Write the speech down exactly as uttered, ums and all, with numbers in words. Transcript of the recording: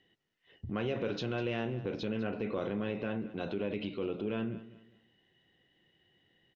Maila pertsonalean, pertsonen arteko harremanetan, naturarekiko loturan...